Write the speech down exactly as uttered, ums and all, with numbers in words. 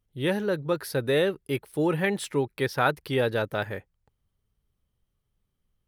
यह लगभग सदैव एक फ़ोरहैंड स्ट्रोक के साथ किया जाता है।